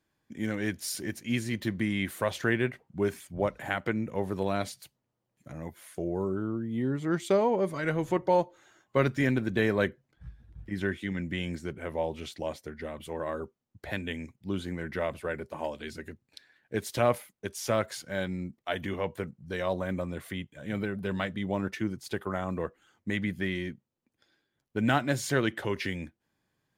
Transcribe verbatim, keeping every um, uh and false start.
you know, it's it's easy to be frustrated with what happened over the last, I don't know, four years or so of Idaho football. But at the end of the day, like, these are human beings that have all just lost their jobs or are pending losing their jobs right at the holidays. Like, it, it's tough. It sucks. And I do hope that they all land on their feet. You know, there there might be one or two that stick around, or maybe the the not necessarily coaching